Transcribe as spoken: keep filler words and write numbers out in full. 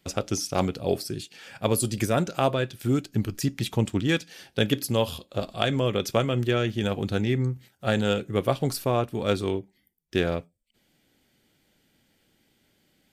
was hat es damit auf sich? Aber so die Gesamtarbeit wird im Prinzip nicht kontrolliert. Dann gibt es noch äh, einmal oder zweimal im Jahr, je nach Unternehmen, eine Überwachungsfahrt, wo also der